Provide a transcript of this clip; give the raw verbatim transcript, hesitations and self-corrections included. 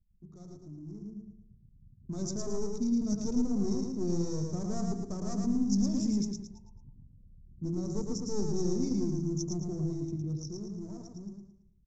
educada comigo, mas falou que naquele momento estava é, abrindo desregistro. Nas outras T V aí, nos concorrentes de você, nossa, né?